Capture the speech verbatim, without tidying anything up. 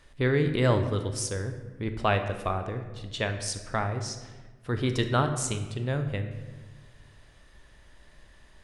"Very ill, little sir," replied the father, to Jem's surprise, for he did not seem to know him.